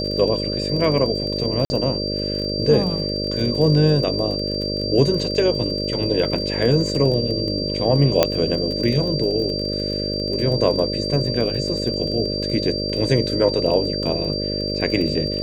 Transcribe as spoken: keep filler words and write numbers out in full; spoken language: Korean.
너가 그렇게 생각을 하고 걱정을 하잖아. 근데 어. 그거는 아마 모든 첫째가 겪는 약간 자연스러운 경험인 것 같아. 왜냐면 우리 형도 우리 형도 아마 비슷한 생각을 했었을 거고, 특히 이제 동생이 두 명 더 나오니까 자기를 이제